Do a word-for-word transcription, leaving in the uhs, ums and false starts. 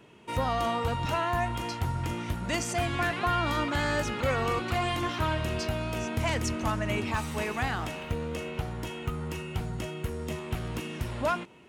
Fall apart. This ain't my mama's broken heart. Heads promenade halfway around. Walk